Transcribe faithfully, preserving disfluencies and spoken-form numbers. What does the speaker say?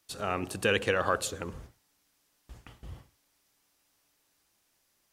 um, to dedicate our hearts to him.